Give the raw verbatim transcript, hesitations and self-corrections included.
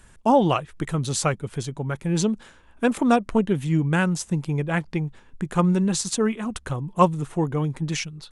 All life becomes a psychophysical mechanism, and from that point of view, man's thinking and acting become the necessary outcome of the foregoing conditions.